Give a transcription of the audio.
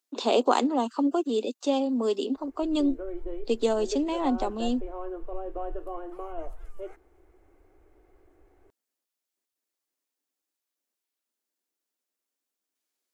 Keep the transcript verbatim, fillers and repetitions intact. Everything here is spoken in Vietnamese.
Thể của ảnh là không có gì để chê, mười điểm không có nhưng. Tuyệt vời, xứng đáng làm chồng em.